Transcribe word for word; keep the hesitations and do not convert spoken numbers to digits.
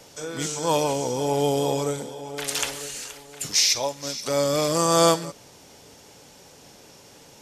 میماره تو شام غم